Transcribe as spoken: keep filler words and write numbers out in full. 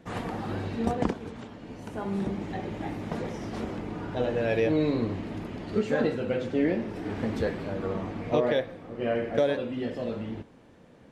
You want to keep some at the front first. I like that idea. Mm. Which one is the vegetarian? You can check. I don't know. Okay. Right. Okay, I, I Got saw it. the V. I saw the V.